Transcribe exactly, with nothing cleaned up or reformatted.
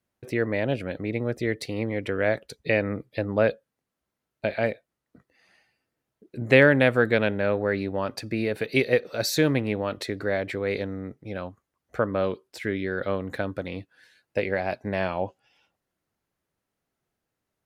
with your management, meeting with your team, your direct, and and let I, I they're never going to know where you want to be if it, it, assuming you want to graduate and, you know, promote through your own company that you're at now.